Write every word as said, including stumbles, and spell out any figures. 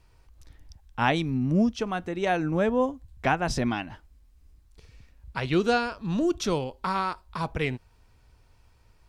Hay mucho material nuevo cada semana. Ayuda mucho a aprender.